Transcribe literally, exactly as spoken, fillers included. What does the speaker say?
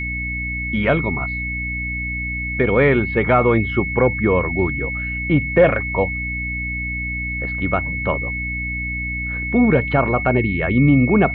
y algo más. Pero él, cegado en su propio orgullo y terco, esquiva todo. Pura charlatanería y ninguna